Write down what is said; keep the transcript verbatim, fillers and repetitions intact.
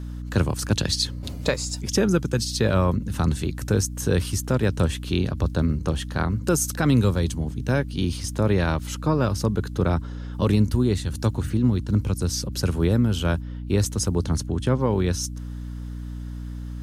Karwowska, cześć. Cześć. Chciałem zapytać cię o fanfic. To jest historia Tośki, a potem Tośka. To jest coming of age movie, tak? I historia w szkole osoby, która orientuje się w toku filmu i ten proces obserwujemy, że jest osobą transpłciową, jest